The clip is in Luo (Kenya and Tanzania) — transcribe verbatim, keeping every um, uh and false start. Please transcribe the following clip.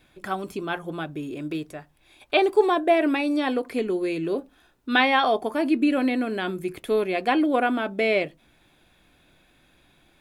kaunti mar Homa Bay e Mbita. En kuma ber ma inyalo kelo welo maya oko ka gibiro neno nam Victoria galuora maber.